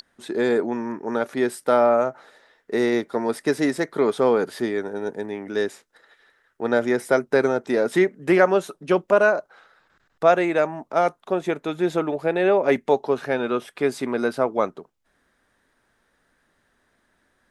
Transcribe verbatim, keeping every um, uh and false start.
eh, un- una fiesta, eh, ¿cómo es que se dice? Crossover, sí, en, en- en inglés. Una fiesta alternativa. Sí, digamos, yo para, para ir a, a conciertos de solo un género, hay pocos géneros que sí me les aguanto.